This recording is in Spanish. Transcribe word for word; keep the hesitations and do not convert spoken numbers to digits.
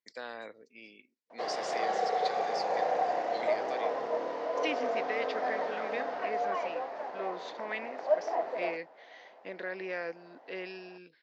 Quitar y no sé si has escuchado de eso, que es obligatorio. Sí, sí, sí, de hecho acá en Colombia es así. Los jóvenes, pues, eh, en realidad el